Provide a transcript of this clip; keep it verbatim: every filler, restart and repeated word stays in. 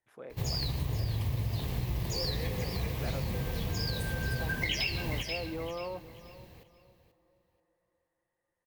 Fue como que, claro que están jugando, o sea, yo